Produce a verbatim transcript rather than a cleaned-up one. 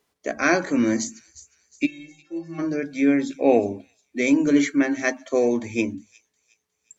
The alchemist is two hundred years old, the Englishman had told him.